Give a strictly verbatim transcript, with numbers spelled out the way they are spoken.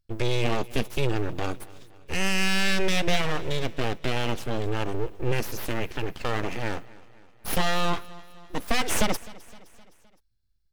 be uh, fifteen hundred bucks. And maybe I don't need it that bad. It's really not a necessary kind of car to have. So the Fed set